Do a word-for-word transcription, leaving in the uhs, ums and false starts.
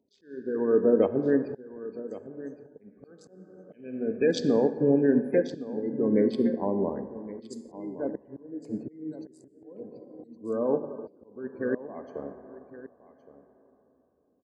There were about a hundred. There were about a hundred in person, and an additional two hundred fifty made donations online. Donations online. The community continues to support and grow over Terry Foxrun.